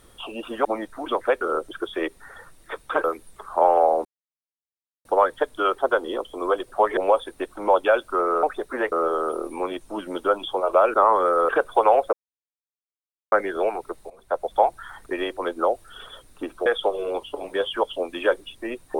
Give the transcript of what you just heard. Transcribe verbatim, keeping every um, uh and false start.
C'est une décision de mon épouse, en fait, euh, parce que c'est, c'est euh, en, pendant les fêtes de fin d'année, entre Noël et projet, pour moi, c'était primordial que, qu'il y ait plus euh, mon épouse me donne son aval, hein, euh, très prenant, ça, à la maison, donc pour moi, c'est important, les pommes de blanc, qui sont, sont bien sûr, sont déjà listés.